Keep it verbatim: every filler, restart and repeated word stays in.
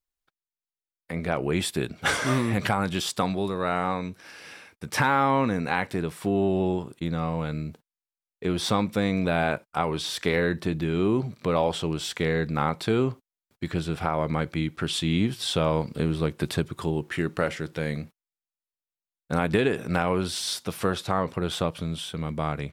and got wasted mm. and kind of just stumbled around the town and acted a fool, you know, and it was something that I was scared to do, but also was scared not to because of how I might be perceived. So it was like the typical peer pressure thing. And I did it. And that was the first time I put a substance in my body.